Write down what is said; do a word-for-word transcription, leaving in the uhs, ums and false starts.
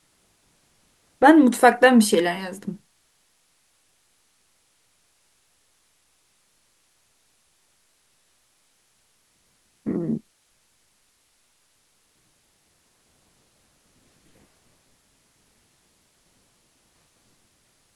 Ben mutfaktan bir şeyler yazdım. Hmm.